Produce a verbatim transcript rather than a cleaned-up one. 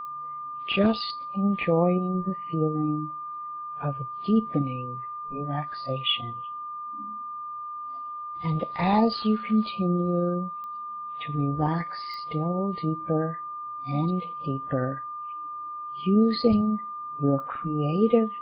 just enjoying the feeling of a deepening relaxation. And as you continue to relax still deeper and deeper, using your creative